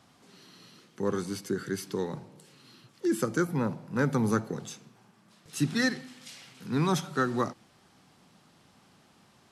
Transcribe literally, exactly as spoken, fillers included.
по Рождестве Христова. И, соответственно, на этом закончим. Теперь немножко как бы